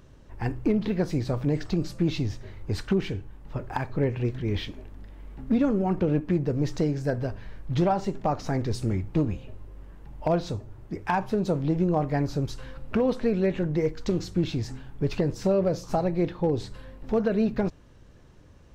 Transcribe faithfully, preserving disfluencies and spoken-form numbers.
and intricacies of an extinct species is crucial for accurate recreation. We don't want to repeat the mistakes that the Jurassic Park scientists made, do we? Also, the absence of living organisms closely related to the extinct species, which can serve as surrogate hosts for the reconstruction